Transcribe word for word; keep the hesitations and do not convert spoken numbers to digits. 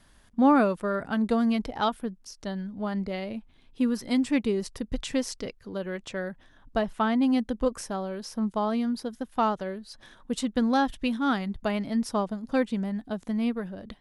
Moreover, on going into Alfredston one day, he was introduced to patristic literature by finding at the booksellers some volumes of the Fathers which had been left behind by an insolvent clergyman of the neighborhood.